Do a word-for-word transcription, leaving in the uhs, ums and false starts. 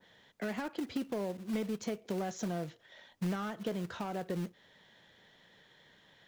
or how can people maybe take the lesson of not getting caught up in